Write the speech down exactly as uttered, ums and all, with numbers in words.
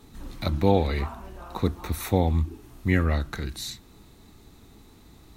A boy could perform miracles.